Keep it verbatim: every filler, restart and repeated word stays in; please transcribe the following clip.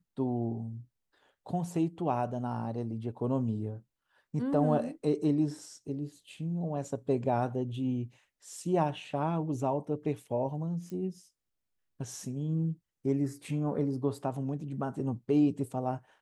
conceituada na área ali de economia. Então, é, Uhum. é, eles, eles tinham essa pegada de se achar os alta performances, assim, eles tinham, eles gostavam muito de bater no peito e falar,